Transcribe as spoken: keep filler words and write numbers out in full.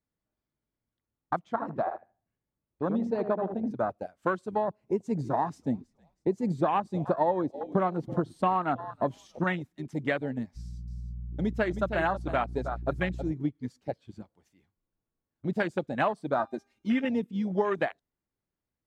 I've tried that. Let me say a couple things about that. First of all, it's exhausting. It's exhausting to always put on this persona of strength and togetherness. Let me tell you something else about this. Eventually, weakness catches up with you. Let me tell you something else about this. Even if you were that